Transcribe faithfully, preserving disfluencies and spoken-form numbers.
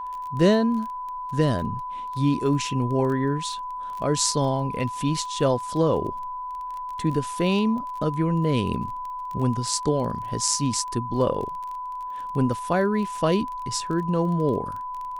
Then, then, ye ocean warriors, our song and feast shall flow to the fame of your name when the storm has ceased to blow, when the fiery fight is heard no more,